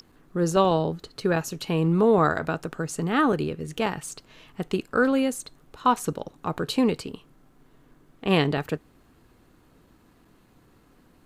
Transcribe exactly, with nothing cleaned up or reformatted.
resolved to ascertain more about the personality of his guest at the earliest possible opportunity. And after